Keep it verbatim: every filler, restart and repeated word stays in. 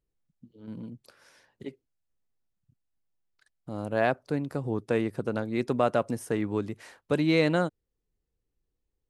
हम्म, एक हाँ, रैप तो इनका होता ही है खतरनाक, ये तो बात आपने सही बोली। पर ये है ना,